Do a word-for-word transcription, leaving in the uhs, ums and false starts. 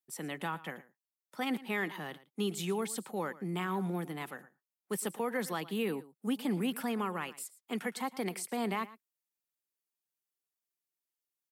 and their doctor. Planned Parenthood needs your support now more than ever. With supporters like you, we can reclaim our rights and protect and expand access